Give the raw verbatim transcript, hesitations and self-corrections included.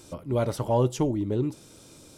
Nu er der så røget to i mellem.